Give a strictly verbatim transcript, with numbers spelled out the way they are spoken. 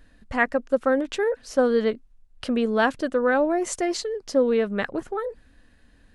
pack up the furniture so that it can be left at the railway station till we have met with one?